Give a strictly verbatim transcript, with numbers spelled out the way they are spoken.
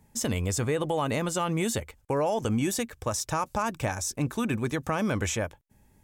Listening is available on Amazon Music for all the music plus top podcasts included with your Prime membership.